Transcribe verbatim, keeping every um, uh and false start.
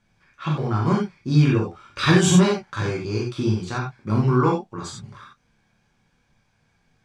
한복남은 이 일로 단숨에 가요계의 기인이자 명물로 올랐습니다.